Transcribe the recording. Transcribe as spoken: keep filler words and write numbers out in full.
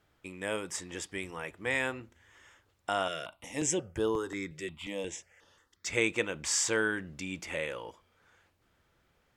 notes and just being like, man, uh, his ability to just take an absurd detail